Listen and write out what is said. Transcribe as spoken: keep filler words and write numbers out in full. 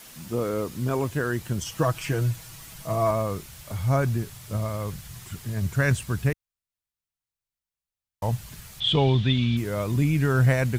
the military construction, uh, H U D uh, and transportation. So the uh, leader had to